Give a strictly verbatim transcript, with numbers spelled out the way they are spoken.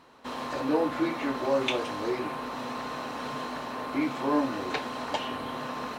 And don't treat your boys like a lady. Be firm with them.